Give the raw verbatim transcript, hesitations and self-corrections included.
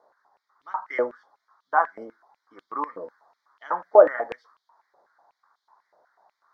Mateus, Davi e Bruno eram colegas